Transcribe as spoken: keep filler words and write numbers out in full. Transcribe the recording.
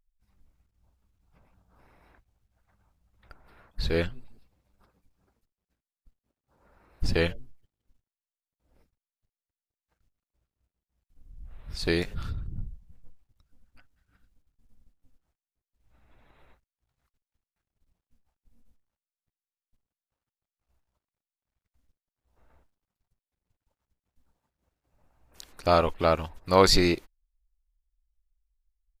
Sí, sí, sí. Claro, claro. No, sí,